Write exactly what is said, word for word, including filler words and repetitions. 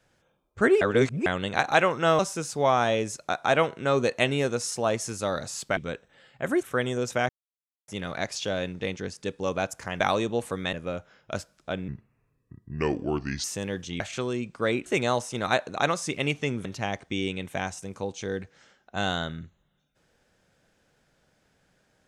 pretty grounding. I, I don't know, analysis-wise, I, I don't know that any of the slices are a spec, but every for any of those factors, you know, extra and dangerous Diplo, that's kind of valuable for many of a, a, a noteworthy synergy. Actually, great thing else, you know, I I don't see anything Ventac being in Fast and Cultured. Um,